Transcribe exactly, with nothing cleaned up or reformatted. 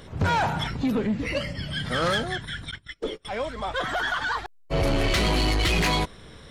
有人。哎呦我的妈！